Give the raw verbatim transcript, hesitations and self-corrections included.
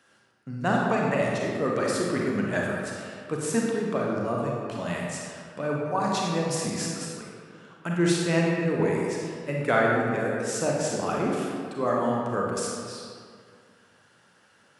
Not by magic or by superhuman efforts, but simply by loving plants, by watching them ceaselessly, understanding their ways, and guiding their sex life to our own purposes.